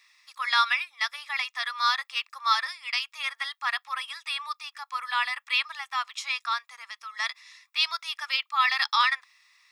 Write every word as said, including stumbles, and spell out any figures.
கொள்ளாமல் நகைகளை தருமாறு கேட்குமாறு இடைத்தேர்தல் பரப்புரையில் தேமுதிக பொருளாளர் பிரேமலதா விஜயகாந்த் தெரிவித்துள்ளார். தேமுதிக வேட்பாளர் ஆனந்த்